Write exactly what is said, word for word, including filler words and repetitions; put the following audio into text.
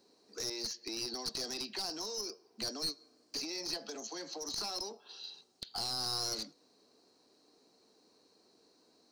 este, norteamericano, ganó la presidencia, pero fue forzado a